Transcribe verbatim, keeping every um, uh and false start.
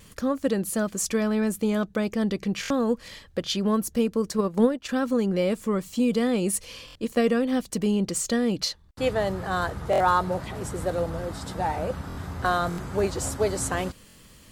Confident South Australia has the outbreak under control, but she wants people to avoid travelling there for a few days if they don't have to be interstate. Given uh, there are more cases that will emerge today, um, we just we're just saying